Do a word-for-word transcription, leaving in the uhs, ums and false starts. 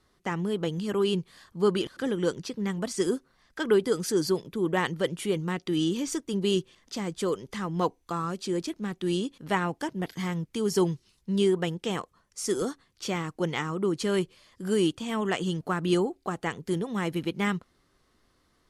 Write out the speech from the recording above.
tám mươi bánh heroin vừa bị các lực lượng chức năng bắt giữ. Các đối tượng sử dụng thủ đoạn vận chuyển ma túy hết sức tinh vi, trà trộn thảo mộc có chứa chất ma túy vào các mặt hàng tiêu dùng như bánh kẹo, sữa, trà, quần áo, đồ chơi, gửi theo loại hình quà biếu, quà tặng từ nước ngoài về Việt Nam.